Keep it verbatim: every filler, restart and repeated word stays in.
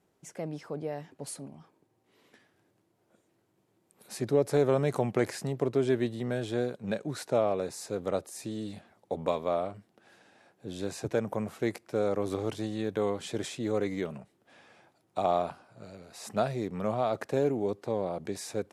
Blízkém východě posunula? Situace je velmi komplexní, protože vidíme, že neustále se vrací obava, že se ten konflikt rozhoří do širšího regionu. A snahy mnoha aktérů o to, aby se